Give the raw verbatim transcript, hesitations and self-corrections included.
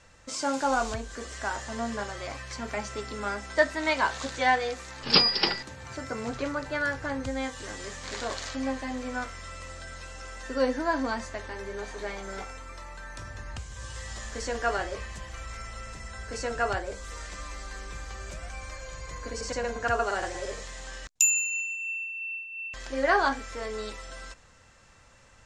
クッションカバーもいくつか頼んだので紹介していきます。ひとつめがこちらです。ちょっとモケモケな感じのやつなんですけど、こんな感じのすごいふわふわした感じの素材のクッションカバーです。クッションカバーです。クッションカバーです。で、裏は普通に